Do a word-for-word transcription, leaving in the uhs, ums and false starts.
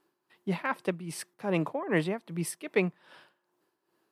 You have to be cutting corners. You have to be skipping.